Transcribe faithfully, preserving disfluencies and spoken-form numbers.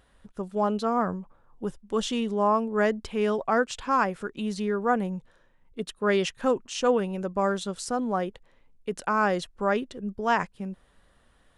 of one's arm, with bushy, long red tail arched high for easier running, its grayish coat showing in the bars of sunlight, its eyes bright and black and